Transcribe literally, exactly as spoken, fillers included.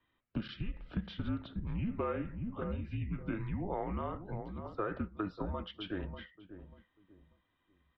The sheet fidgeted nearby, uneasy with their new owner and excited by so much change.